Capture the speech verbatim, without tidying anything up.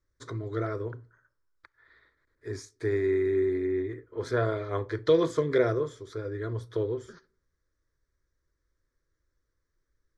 como grado, este, o sea, aunque todos son grados, o sea, digamos todos,